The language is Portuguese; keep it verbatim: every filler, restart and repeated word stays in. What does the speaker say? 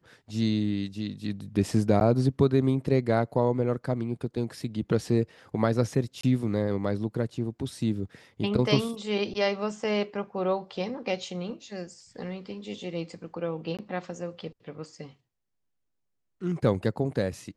de, de, de- desses dados e poder me entregar qual é o melhor caminho que eu tenho que seguir para ser o mais assertivo, né? O mais lucrativo possível. Então, tô, s- Entendi. E aí você procurou o quê no Get Ninjas? Eu não entendi direito. Você procurou alguém pra fazer o quê pra você? então, o que acontece?